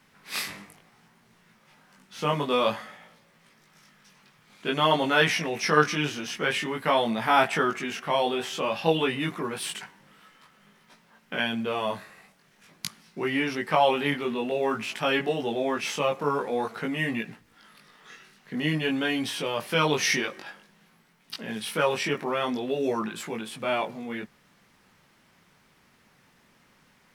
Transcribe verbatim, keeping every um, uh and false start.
Some of the denominational churches, especially we call them the high churches, call this uh, Holy Eucharist. And uh, we usually call it either the Lord's table, the Lord's Supper, or communion. Communion means uh, fellowship. And it's fellowship around the Lord is what it's about when we